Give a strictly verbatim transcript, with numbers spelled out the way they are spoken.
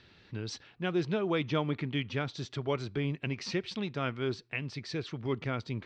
Now, there's no way, John, we can do justice to what has been an exceptionally diverse and successful broadcasting